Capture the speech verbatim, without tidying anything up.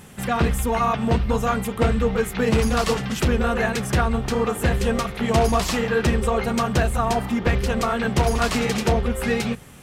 Gar nichts zu haben und nur sagen zu können, du bist behindert und ein Spinner, der nichts kann und nur das Äffchen macht wie Homers Schädel. Dem sollte man besser auf die Bäckchen mal nen Boner geben, Vocals legen.